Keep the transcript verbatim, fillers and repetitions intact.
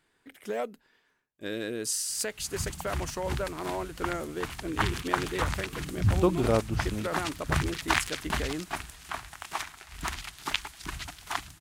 klädd. Eh, sextio till sextiofem års åldern. Han har en liten övervikt, men inget mer med det. Jag tänker inte mer på honom. Jag väntar på att min tid ska ticka in.